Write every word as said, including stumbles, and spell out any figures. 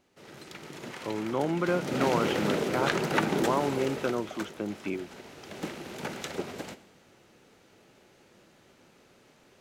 El nombre no és marcat habitualment en el substantiu.